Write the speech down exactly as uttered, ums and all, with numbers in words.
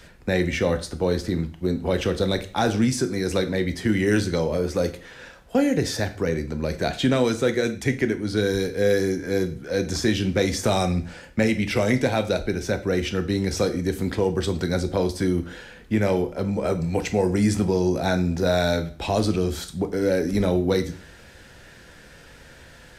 navy shorts, the boys team with white shorts, and like as recently as like maybe two years ago I was like, why are they separating them like that? You know, it's like I'm thinking it was a, a, a decision based on maybe trying to have that bit of separation or being a slightly different club or something, as opposed to, you know, a, a much more reasonable and uh, positive, uh, you know, way to